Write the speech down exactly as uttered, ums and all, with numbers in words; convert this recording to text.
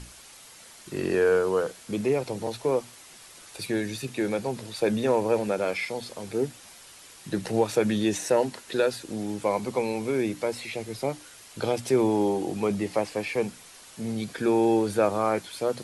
Et euh, ouais. Mais d'ailleurs, t'en penses quoi? Parce que je sais que maintenant, pour s'habiller, en vrai, on a la chance un peu de pouvoir s'habiller simple, classe, ou enfin un peu comme on veut et pas si cher que ça, grâce tu sais, au, au mode des fast fashion, Uniqlo, Zara et tout ça.